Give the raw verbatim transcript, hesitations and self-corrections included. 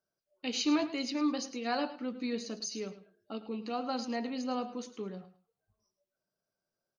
Així mateix va investigar la propiocepció, el control dels nervis de la postura.